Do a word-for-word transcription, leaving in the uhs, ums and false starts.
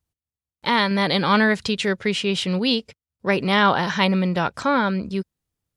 And that in honor of Teacher Appreciation Week, right now at Heinemann dot com, you